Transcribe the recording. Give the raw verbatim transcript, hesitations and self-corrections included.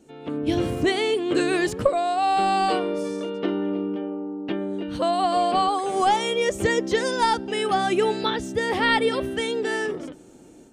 Your fingers crossed. Oh, when you said you loved me, well, you must have had your fingers